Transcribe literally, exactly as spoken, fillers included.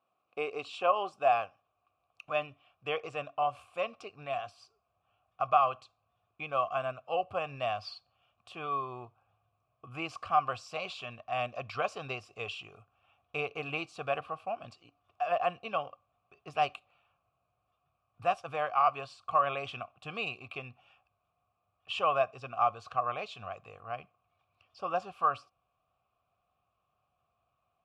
it, it shows that when there is an authenticness about, you know, and an openness to this conversation and addressing this issue, it, it leads to better performance. And, you know, it's like, that's a very obvious correlation to me. It can show that it's an obvious correlation right there, right? So that's the first